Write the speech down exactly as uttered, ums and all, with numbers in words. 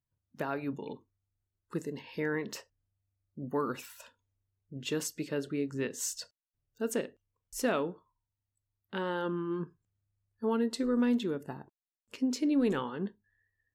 valuable with inherent worth just because we exist. That's it. So, um, I wanted to remind you of that. Continuing on,